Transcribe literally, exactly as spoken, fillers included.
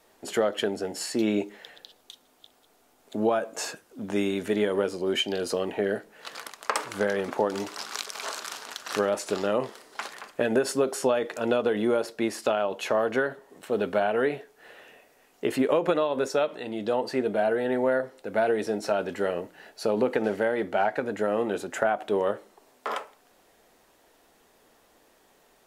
instructions and see what the video resolution is on here. Very important for us to know. And this looks like another U S B style charger for the battery. If you open all this up and you don't see the battery anywhere, the battery is inside the drone. So look in the very back of the drone, there's a trap door.